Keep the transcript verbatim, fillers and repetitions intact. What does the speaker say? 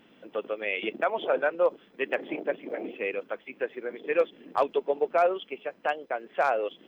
Santo Tomé. Y estamos hablando de taxistas y remiseros, taxistas y remiseros autoconvocados que ya están cansados